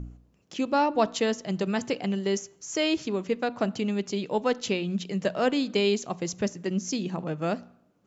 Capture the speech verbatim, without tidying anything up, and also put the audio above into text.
Cuba watchers and domestic analysts say he would prefer continuity over change in the early days of his presidency, however.